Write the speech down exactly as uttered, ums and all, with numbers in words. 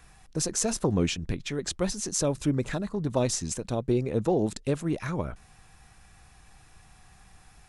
The successful motion picture expresses itself through mechanical devices that are being evolved every hour.